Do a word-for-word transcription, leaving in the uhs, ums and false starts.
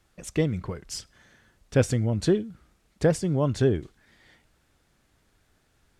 It's Gaming Quotes. Testing one, two. Testing one, two.